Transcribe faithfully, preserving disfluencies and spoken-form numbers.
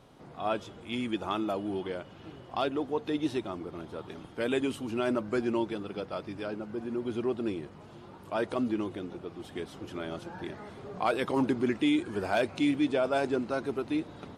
आज ई विधान लागू हो गया, आज लोग बहुत तेजी से काम करना चाहते हैं। पहले जो सूचनाएं नब्बे दिनों के अंतर्गत आती थी, आज नब्बे दिनों की जरूरत नहीं है, आज कम दिनों के अंतर्गत उसके सूचनाएं आ सकती हैं। आज अकाउंटेबिलिटी विधायक की भी ज्यादा है जनता के प्रति